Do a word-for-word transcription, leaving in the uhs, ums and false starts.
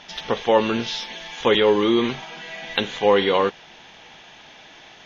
performance for your room and for your